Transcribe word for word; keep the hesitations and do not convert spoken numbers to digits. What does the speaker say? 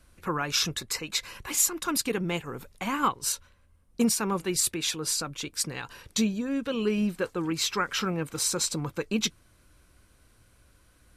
preparation to teach, they sometimes get a matter of hours in some of these specialist subjects now. Do you believe that the restructuring of the system with the education